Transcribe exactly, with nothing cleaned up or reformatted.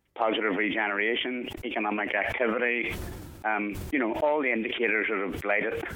positive regeneration, economic activity, um, you know, all the indicators that have blighted